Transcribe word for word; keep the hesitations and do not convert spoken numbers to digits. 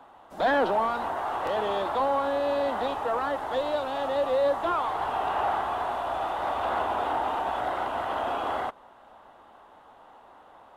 There's one. It is going deep to right field, and it is gone.